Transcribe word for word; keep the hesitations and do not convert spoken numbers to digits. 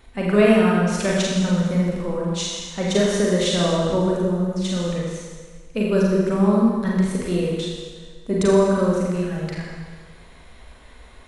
A grey arm stretching from within the porch adjusted a shawl over the woman's shoulders. It was withdrawn and disappeared, the door closing behind her.